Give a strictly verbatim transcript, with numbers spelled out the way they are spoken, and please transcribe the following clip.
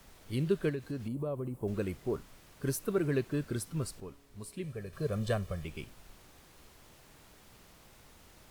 இந்துக்களுக்கு தீபாவளி பொங்கலைப் போல், கிறிஸ்தவர்களுக்கு கிறிஸ்துமஸ் போல், முஸ்லிம்களுக்கு ரம்ஜான் பண்டிகை.